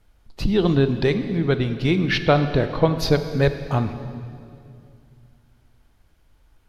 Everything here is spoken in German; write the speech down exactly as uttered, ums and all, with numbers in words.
Tierenden denken über den Gegenstand der Concept Map an.